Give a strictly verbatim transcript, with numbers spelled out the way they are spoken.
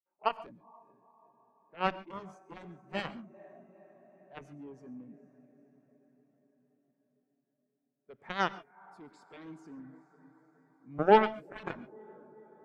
Often, God is in them as he is in me. The path to experiencing more freedom